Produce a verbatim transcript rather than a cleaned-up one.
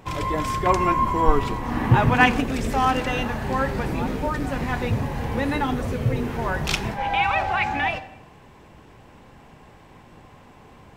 against government coercion. Uh, what I think we saw today in the court was the importance of having women on the Supreme Court. It was like night.